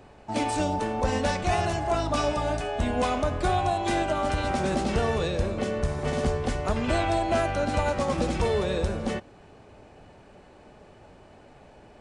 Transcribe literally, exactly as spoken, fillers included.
When I get in from my work, you are my girl and you don't even know it. I'm living out the life of a poet.